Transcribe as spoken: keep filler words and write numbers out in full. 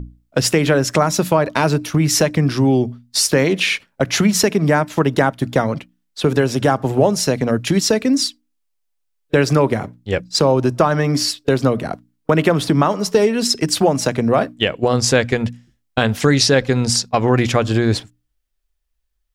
a stage that is classified as a three-second rule stage, a three-second gap for the gap to count. So if there's a gap of one second or two seconds, there's no gap. Yep. So the timings, there's no gap. When it comes to mountain stages, it's one second, right? Yeah, one second and three seconds. I've already tried to do this